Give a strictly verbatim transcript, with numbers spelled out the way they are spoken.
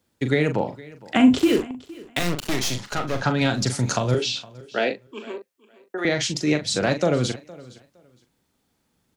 degradable and cute and cute. She's come, they're coming out in different colors, right? Mm-hmm. Reaction to the episode. I thought it was.